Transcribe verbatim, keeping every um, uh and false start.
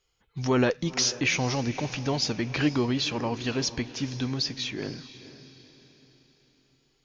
Voilà X échangeant des confidences avec Gregory sur leur vie respective d'homosexuels.